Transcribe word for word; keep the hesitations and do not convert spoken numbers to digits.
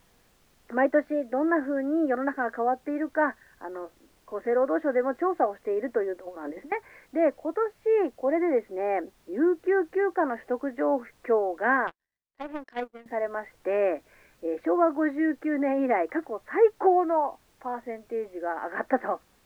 毎年どんな風に世の中が変わっているか、あの厚生労働省でも調査をしているというところなんですね。で、今年これでですね、有給休暇の取得状況が大変改善されまして、えー、しょうわごじゅうきゅうねん以来過去最高のパーセンテージが上がったと